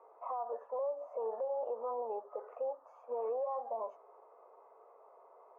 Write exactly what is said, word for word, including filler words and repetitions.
have a smooth sailing even with the fleet Sharia based.